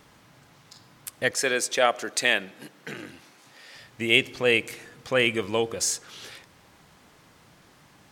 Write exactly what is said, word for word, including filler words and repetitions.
Exodus chapter ten, the eighth plague, plague of locusts.